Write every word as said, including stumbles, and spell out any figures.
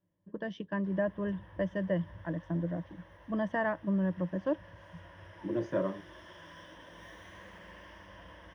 Și candidatul P S D, Alexandru Rafila. Bună seara, domnule profesor! Bună seara!